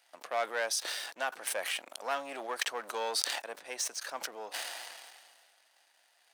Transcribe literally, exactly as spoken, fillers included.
Progress, not perfection, allowing you to work toward goals at a pace that's comfortable